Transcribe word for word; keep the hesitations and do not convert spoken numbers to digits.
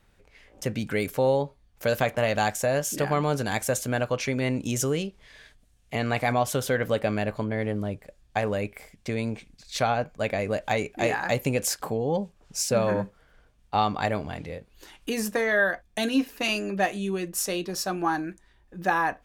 to be grateful for the fact that I have access to yeah. hormones and access to medical treatment easily. And like, I'm also sort of like a medical nerd, and like, I like doing shot. Like I, I, yeah. I, I think it's cool. So, mm-hmm. um, I don't mind it. Is there anything that you would say to someone that